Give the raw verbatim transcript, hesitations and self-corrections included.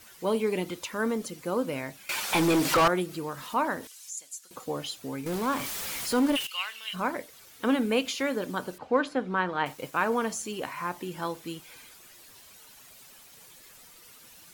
Well, you're going to determine to go there, and then guarding your heart sets the course for your life. So I'm going to guard my heart. I'm going to make sure that my, the course of my life, if I want to see a happy, healthy,